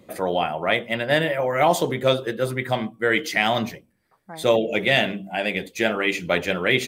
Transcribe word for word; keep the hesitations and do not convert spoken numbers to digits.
for a while, right? And then, it, or also because it doesn't become very challenging. Right. So again, I think it's generation by generation.